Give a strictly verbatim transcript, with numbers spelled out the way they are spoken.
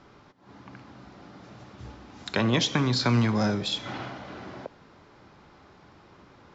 Конечно, не сомневаюсь.